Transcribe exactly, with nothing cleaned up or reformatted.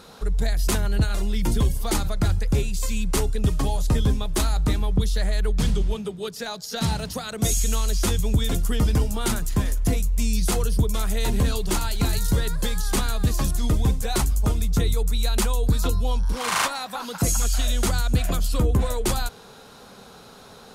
For the past nine and I don't leave till five. I got the A C broken, the boss killing my vibe. Damn, I wish I had a window, wonder what's outside. I try to make an honest living with a criminal mind. Take these orders with my head held high. Eyes red, big smile, this is do or die. Only J O B I know is a one point five. I'ma take my shit and ride, make my show worldwide.